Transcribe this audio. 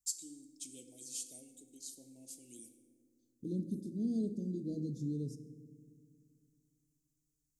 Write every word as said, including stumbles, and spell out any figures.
que tu tiver mais estável, que eu penso em formar uma família. Eu lembro que tu não era tão ligado a dinheiro assim.